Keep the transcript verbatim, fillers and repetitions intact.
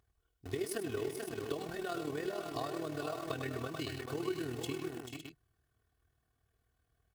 దేశంలో తొంభై నాలుగు వేల ఆరు వందల పన్నెండు మంది కోవిడ్ నుంచి